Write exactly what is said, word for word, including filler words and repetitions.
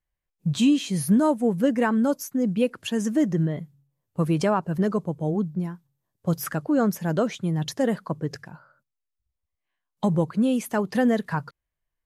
Dziś znowu wygram nocny bieg przez wydmy, powiedziała pewnego popołudnia, podskakując radośnie na czterech kopytkach. Obok niej stał trener Kaktus.